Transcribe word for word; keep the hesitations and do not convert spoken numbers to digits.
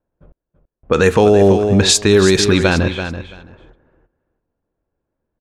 but they've all mysteriously vanished.